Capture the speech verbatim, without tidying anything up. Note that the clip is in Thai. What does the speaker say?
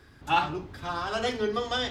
ลูกค้าแล้วได้เงินบ้างไหม